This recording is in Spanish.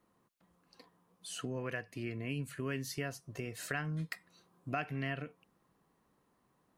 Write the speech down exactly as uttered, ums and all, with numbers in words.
Su obra tiene influencias de Frank Wagner.